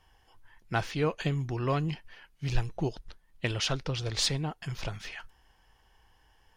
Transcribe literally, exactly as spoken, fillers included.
Nació en Boulogne-Billancourt, en los altos del Sena, en Francia.